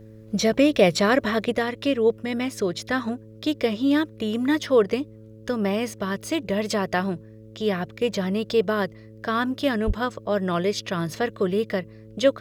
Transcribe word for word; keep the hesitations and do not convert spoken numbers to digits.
जब एक H R भागीदार के रूप में मैं सोचता हूँ कि कहीं आप टीम न छोड़ दें, तो मैं इस बात से डर जाता हूँ कि आपके जाने के बाद काम के अनुभव और नॉलेज ट्रांसफर को लेकर जो